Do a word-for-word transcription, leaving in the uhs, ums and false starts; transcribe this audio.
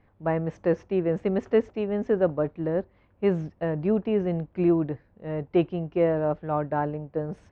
by Mister Stevens. See, Mister Stevens is a butler. His uh, duties include uh, taking care of Lord Darlington's